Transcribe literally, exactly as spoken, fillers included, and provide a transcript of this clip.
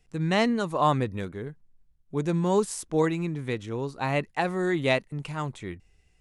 The men of Ahmednagar were the most sporting individuals I had ever yet encountered.